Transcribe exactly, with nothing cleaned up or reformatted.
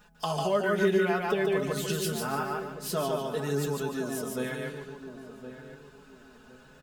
a harder hitter out there, but he's just not. So it is what it is there.